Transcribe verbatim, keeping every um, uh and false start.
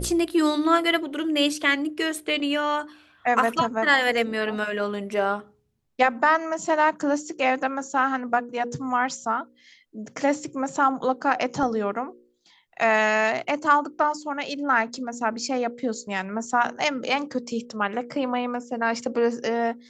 içindeki yoğunluğa göre bu durum değişkenlik gösteriyor. Evet, Asla evet. karar veremiyorum öyle olunca. Ya ben mesela klasik evde mesela hani bakliyatım varsa klasik mesela mutlaka et alıyorum. Ee, et aldıktan sonra illa ki mesela bir şey yapıyorsun yani. Mesela en, en kötü ihtimalle kıymayı mesela işte böyle e,